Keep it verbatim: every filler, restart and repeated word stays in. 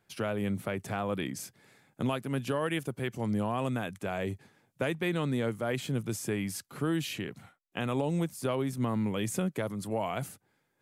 Australian fatalities. And like the majority of the people on the island that day, they'd been on the Ovation of the Seas cruise ship. And along with Zoe's mum, Lisa, Gavin's wife,